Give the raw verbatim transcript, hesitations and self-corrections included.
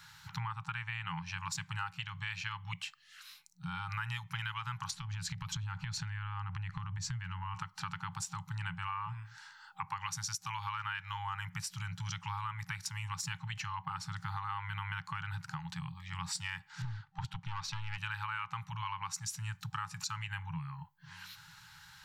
to máte tady vy, no, že vlastně po nějaké době, že jo, buď na ně úplně nebyl ten prostor, že vždycky potřebuje nějakého seniora nebo někoho, kdo by se jim věnoval, tak třeba ta kapacita úplně nebyla. Hmm. A pak vlastně se stalo, hele, najednou, já nevím, pět studentů řeklo, hele, my tady chceme mít vlastně jakoby job, a já jsem řekl, hele, mám jenom jako jeden headcount, jo, takže vlastně hmm. postupně vlastně oni věděli, hele, já tam půjdu, ale vlastně stejně tu práci třeba mít nebudu, jo.